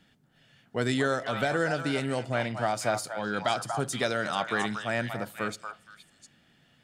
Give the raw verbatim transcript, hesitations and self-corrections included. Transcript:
Whether you're a veteran of the annual planning process or you're about to put together an operating plan for the first